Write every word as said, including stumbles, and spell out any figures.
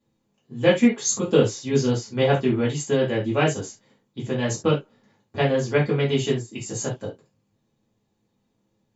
Electric scooters users may have to register their devices if an expert panel's recommendations is accepted.